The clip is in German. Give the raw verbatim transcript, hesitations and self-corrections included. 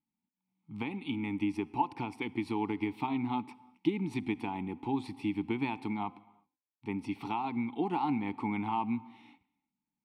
Wenn Ihnen diese Podcast-Episode gefallen hat, geben Sie bitte eine positive Bewertung ab. Wenn Sie Fragen oder Anmerkungen haben,